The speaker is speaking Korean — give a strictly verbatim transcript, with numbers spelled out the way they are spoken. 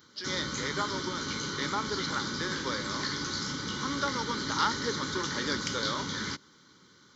중에 네 과목은 내 마음대로 잘 안 되는 거예요. 한 과목은 나한테 전적으로 달려 있어요.